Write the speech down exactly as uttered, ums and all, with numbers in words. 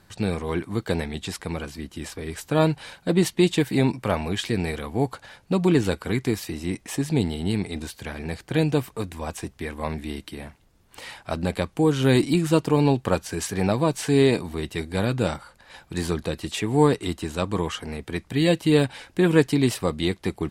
роль в экономическом развитии своих стран, обеспечив им промышленный рывок, но были закрыты в связи с изменением индустриальных трендов в двадцать первом веке. Однако позже их затронул процесс реновации в этих городах, в результате чего эти заброшенные предприятия превратились в объекты культуры